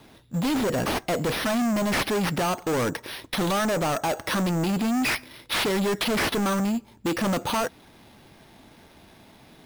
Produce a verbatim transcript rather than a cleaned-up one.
Visit us at deframe ministries dot org to learn of our upcoming meetings, share your testimony, become a part